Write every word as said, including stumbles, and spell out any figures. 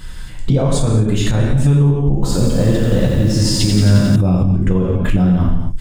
Die Auswahlmöglichkeiten für Notebooks und ältere Apple-Systeme waren bedeutend kleiner.